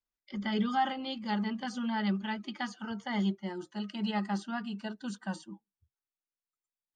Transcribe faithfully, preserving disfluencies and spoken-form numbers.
Eta hirugarrenik, gardentasunaren praktika zorrotza egitea, ustelkeria kasuak ikertuz kasu.